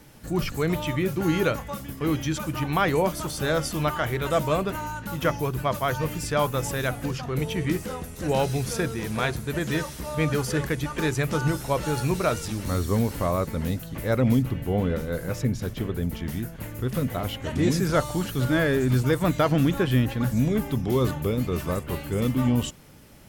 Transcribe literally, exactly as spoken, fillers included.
Acústico M T V do Ira foi o disco de maior sucesso na carreira da banda e, de acordo com a página oficial da série Acústico M T V, o álbum C D mais o D V D vendeu cerca de trezentas mil cópias no Brasil. Mas vamos falar também que era muito bom, essa iniciativa da M T V foi fantástica. Muito... Esses acústicos, né, eles levantavam muita gente, né? Muito boas bandas lá tocando e uns